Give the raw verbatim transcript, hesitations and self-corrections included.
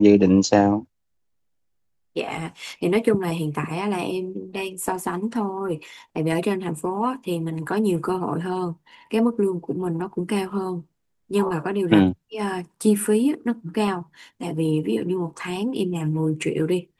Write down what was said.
dự định sao? Dạ, thì nói chung là hiện tại á, là em đang so sánh thôi. Tại vì ở trên thành phố á, thì mình có nhiều cơ hội hơn, cái mức lương của mình nó cũng cao hơn. Nhưng mà có điều là Ừ, cái, à, chi phí á, nó cũng cao. Tại vì ví dụ như một tháng em làm mười triệu đi,